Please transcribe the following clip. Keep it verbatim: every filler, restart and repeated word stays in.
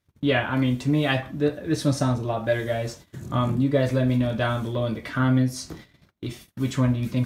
yeah, I mean, to me, I th this one sounds a lot better, guys. Um, you guys let me know down below in the comments if which one do you think